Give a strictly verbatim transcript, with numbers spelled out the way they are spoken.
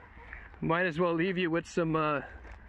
Might as well leave you with some uh,